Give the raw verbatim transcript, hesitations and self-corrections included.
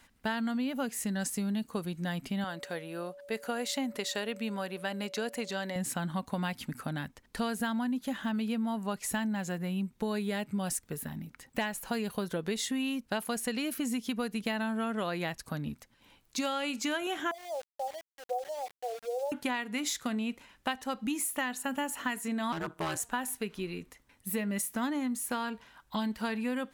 برنامه واکسیناسیون کووید نوزده آنتاریو به کاهش انتشار بیماری و نجات جان انسان‌ها کمک می‌کند. تا زمانی که همه ما واکسن نزده‌ایم باید ماسک بزنید. دست‌های خود را بشویید و فاصله فیزیکی با دیگران را رعایت کنید. جای جای هم گردش کنید و تا بیست درصد از هزینه‌ها را بازپس بگیرید. زمستان امسال آنتاریو را